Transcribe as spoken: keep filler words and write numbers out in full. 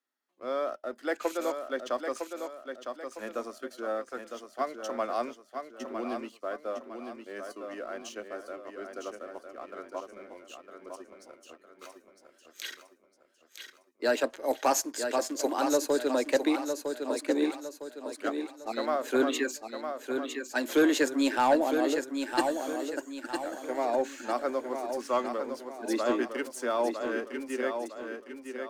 Äh, vielleicht kommt er noch, vielleicht schafft das, kommt er noch, vielleicht schafft das. Nennt das das wirklich, ja, fangt schon mal an, geht ohne mich weiter, ohne mich, so wie ein Chef halt einfach ist, der das einfach die anderen machen und kümmert sich um sein Zeug. Ja, ich habe auch passend, ja, passend zum Anlass heute mein Cappy ausgewählt. Ein fröhliches, fröhliches, ein fröhliches Ni-Hao, ein fröhliches Ni-Hao, ein fröhliches Ni-Hao. Können wir auch nachher noch was dazu sagen, bei uns betrifft es ja auch indirekt, indirekt.